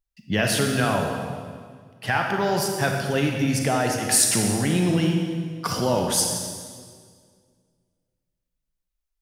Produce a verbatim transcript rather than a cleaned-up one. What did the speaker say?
Yes or no? Capitals have played these guys extremely close.